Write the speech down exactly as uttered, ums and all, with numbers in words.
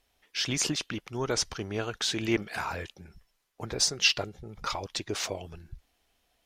Schließlich blieb nur das primäre Xylem erhalten und es entstanden krautige Formen.